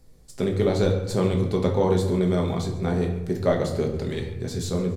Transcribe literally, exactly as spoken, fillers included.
Sitten niin kyllä se, se on, niin kuin, tuota, kohdistuu nimenomaan sit näihin pitkäaikaistyöttömiin. Ja siis se on